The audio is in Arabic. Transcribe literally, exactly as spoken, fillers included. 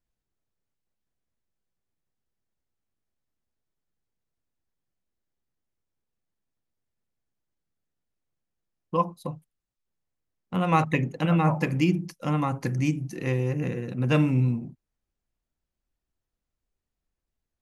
صح صح. انا مع التجديد، انا مع التجديد انا مع التجديد آه، مادام